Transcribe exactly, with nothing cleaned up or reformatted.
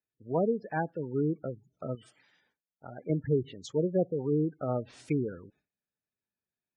What is at the root of, of uh, impatience? What is at the root of fear?